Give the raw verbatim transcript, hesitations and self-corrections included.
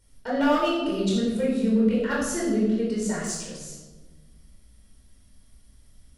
A long engagement for you would be absolutely disastrous.